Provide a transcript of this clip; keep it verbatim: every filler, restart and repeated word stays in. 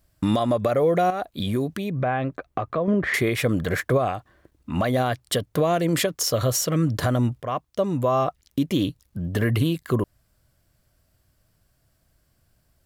मम Baroda U P bank account शेषं दृष्ट्वा मया चत्वारिंशत्सहस्रं धनं प्राप्तं वा इति दृढीकुरु।